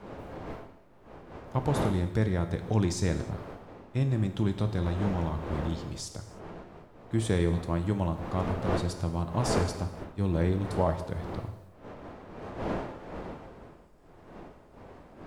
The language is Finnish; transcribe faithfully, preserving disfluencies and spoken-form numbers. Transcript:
Apostolien periaate oli selvä. Ennemmin tuli totella Jumalaa kuin ihmistä. Kyse ei ollut vain Jumalan kannattamisesta, vaan asiasta, jolle ei ollut vaihtoehtoa.